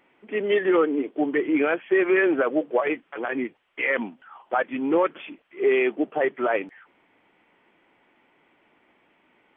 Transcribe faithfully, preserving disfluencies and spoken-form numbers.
timiliyoni kumbe ingasebenza kuGwayidangani Dam but not uh, ku pipeline.